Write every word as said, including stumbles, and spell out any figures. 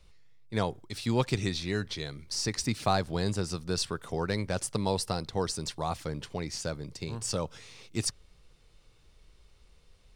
You know, if you look at his year, Jim, sixty-five wins as of this recording, that's the most on tour since Rafa in twenty seventeen. Mm. So it's